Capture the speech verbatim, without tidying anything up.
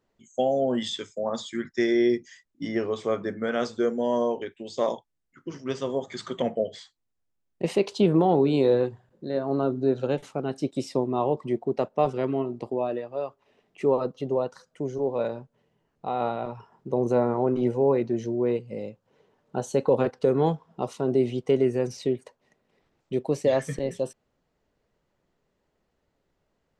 Ils font, ils se font insulter, ils reçoivent des menaces de mort et tout ça. Du coup, je voulais savoir qu'est-ce que tu en penses. Effectivement, oui, euh, les- on a de vrais fanatiques ici au Maroc. Du coup, tu n'as pas vraiment le droit à l'erreur. Tu, dois- tu dois être toujours euh, à- dans un haut niveau et de jouer euh, assez correctement afin d'éviter les insultes. Du coup, c'est assez, ça